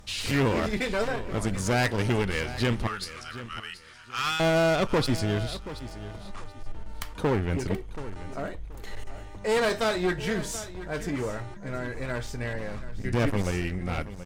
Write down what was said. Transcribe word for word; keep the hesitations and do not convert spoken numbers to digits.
Sure. You didn't know that? That's exactly who it is. Jim Parsons, everybody. Uh, of course he's here. Of course he's here. Corey Vincent. All right. And I thought you're Juice. That's who you are in our in our scenario. You're Definitely Juice. Not